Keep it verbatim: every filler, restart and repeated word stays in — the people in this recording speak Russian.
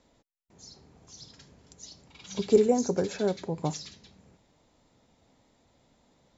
у кириленко большая попа